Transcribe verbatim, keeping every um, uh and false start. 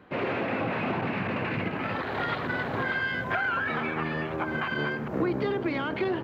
We did it, Bianca!